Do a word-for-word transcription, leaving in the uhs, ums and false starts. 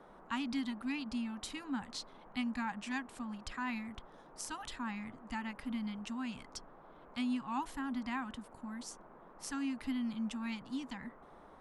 I did a great deal too much and got dreadfully tired, so tired that I couldn't enjoy it. And you all found it out, of course, so you couldn't enjoy it either.